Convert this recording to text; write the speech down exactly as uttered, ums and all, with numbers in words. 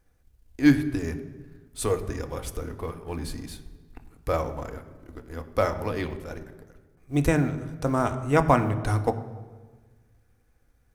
yhteen sortia vastaan, joka oli siis pääomaa ja, ja pääomalla ei ollut väriäkään. Miten tämä Japani nyt tähän